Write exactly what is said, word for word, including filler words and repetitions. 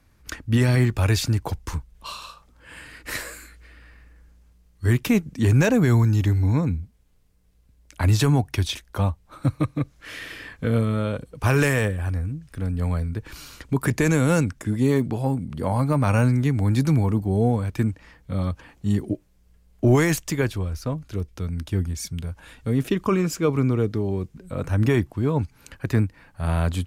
미하일 바르시니코프. 왜 이렇게 옛날에 외운 이름은 안 잊어먹혀질까? 어, 발레하는 그런 영화였는데, 뭐 그때는 그게 뭐 영화가 말하는 게 뭔지도 모르고 하여튼 어, 이 오, 오에스티가 좋아서 들었던 기억이 있습니다. 여기 필 콜린스가 부른 노래도 어, 담겨 있고요. 하여튼 아주